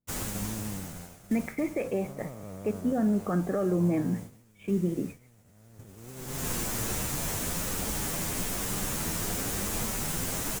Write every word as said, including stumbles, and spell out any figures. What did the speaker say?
Necese estas, ke tion mi kontrolu mem, ŝi diris.